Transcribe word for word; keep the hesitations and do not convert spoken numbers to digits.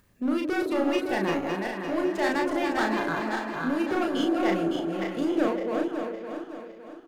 ᱱᱩᱭ ᱫᱚ ᱡᱚᱢᱤ ᱠᱟᱱᱟᱭ ᱯᱩᱱ ᱪᱟᱱᱟᱪ ᱨᱮ ᱯᱟᱲᱦᱟᱜᱼᱟ ᱱᱩᱭ ᱫᱚ ᱤᱧ ᱠᱟᱹᱱᱟᱹᱧ ᱤᱧ ᱫᱚ